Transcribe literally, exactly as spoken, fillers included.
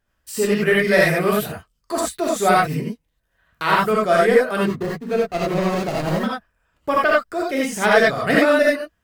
सेलिब्रिटीलाई हेर्नुहोस् न, कस्तो स्वार्थी नि। आफ्नो करियर अनि व्यक्तिगत अनुभवका बारेमा पटक्क केही साझा गर्नै मान्दैन।